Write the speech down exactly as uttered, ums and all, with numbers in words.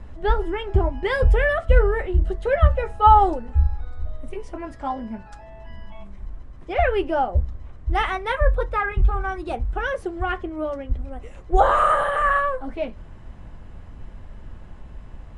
Bill's ringtone. Bill, turn off your turn off your phone. I think someone's calling him. There we go. Now, I never put that ringtone on again. Put on some rock and roll ringtone. Like, wow. Okay.